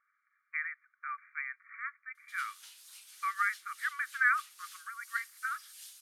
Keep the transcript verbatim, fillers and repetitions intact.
and it's a fantastic show. Alright, so if you're missing out on some really great stuff,